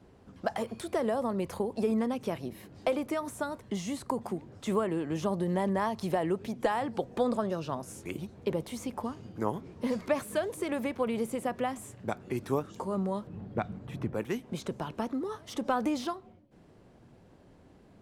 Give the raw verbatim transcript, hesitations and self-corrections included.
Bah, tout à l'heure, dans le métro, il y a une nana qui arrive. Elle était enceinte jusqu'au cou. Tu vois, le, le genre de nana qui va à l'hôpital pour pondre en urgence. Oui. Et bah, tu sais quoi? Non. Personne s'est levé pour lui laisser sa place. Bah, et toi? Quoi, moi? Bah, tu t'es pas levé? Mais je te parle pas de moi, je te parle des gens.